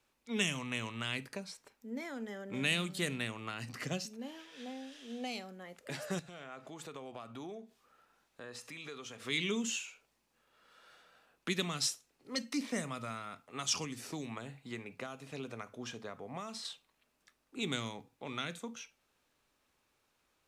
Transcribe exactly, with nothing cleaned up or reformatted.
Νέο νέο Nightcast. Νέο νέο νέο. Νέο και νέο Nightcast. Νέο νέο νέο Nightcast. Ακούστε το από παντού. ε, Στείλτε το σε φίλους. Πείτε μας με τι θέματα να ασχοληθούμε γενικά, τι θέλετε να ακούσετε από μας. Είμαι ο, ο Nightfox.